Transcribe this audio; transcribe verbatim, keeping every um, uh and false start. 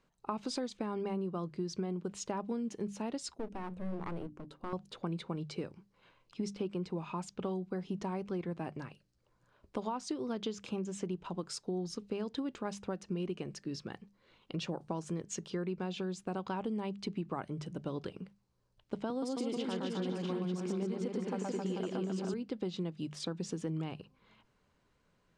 Officers found Manuel Guzman with stab wounds inside a school bathroom on April twelfth, twenty twenty-two. He was taken to a hospital where he died later that night. The lawsuit alleges Kansas City Public Schools failed to address threats made against Guzman and shortfalls in its security measures that allowed a knife to be brought into the building. The fellow student charged on the was committed to the custody of the Missouri Division of Youth Services in May.